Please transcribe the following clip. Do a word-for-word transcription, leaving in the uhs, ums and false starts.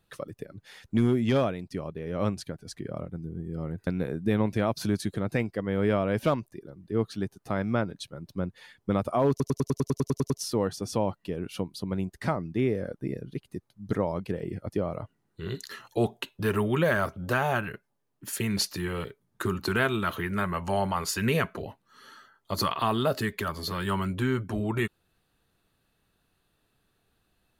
kvaliteten. Nu gör inte jag det. Jag önskar att jag ska göra det. Nu gör inte. Men det är någonting jag absolut skulle kunna tänka mig att göra i framtiden. Det är också lite time management. Men, men att outsourca saker som, som man inte kan, det är, det är en riktigt bra grej att göra. Mm. Och det roliga är att där finns det ju kulturella skillnader med vad man ser ner på. Alltså alla tycker att alltså, ja men du borde